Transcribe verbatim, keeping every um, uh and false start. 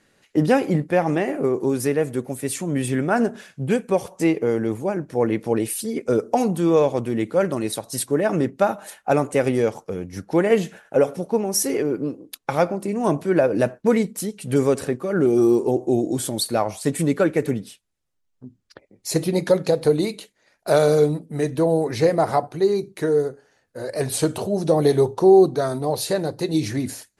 Eh bien, il permet euh, aux élèves de confession musulmane de porter euh, le voile pour les pour les filles euh, en dehors de l'école, dans les sorties scolaires, mais pas à l'intérieur euh, du collège. Alors, pour commencer, euh, racontez-nous un peu la, la politique de votre école euh, au, au- au sens large. C'est une école catholique. C'est une école catholique, euh, mais dont j'aime à rappeler que euh, elle se trouve dans les locaux d'un ancien Athénée juif.